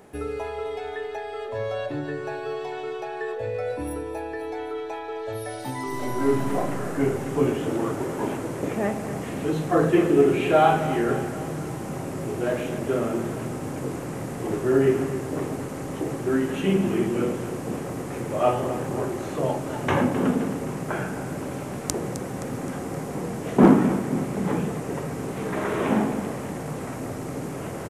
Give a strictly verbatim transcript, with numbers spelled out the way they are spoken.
Good footage to work with. Okay. This particular shot here was actually done very, very cheaply with bottle of imported salt.